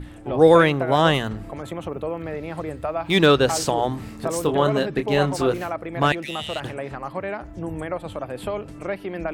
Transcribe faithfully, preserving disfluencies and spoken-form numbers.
roaring lion. You know this psalm. It's the one that begins with, "My